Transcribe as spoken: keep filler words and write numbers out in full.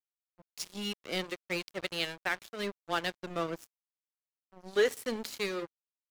deep into creativity, and it's actually one of the most listened to